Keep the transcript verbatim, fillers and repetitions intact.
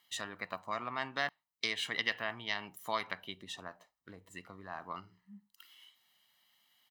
képviselőket a parlamentben, és hogy egyáltalán milyen fajta képviselet létezik a világon.